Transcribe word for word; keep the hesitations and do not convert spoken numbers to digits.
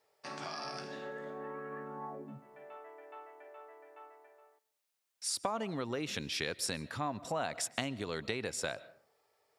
Spotting relationships in complex Angular dataset.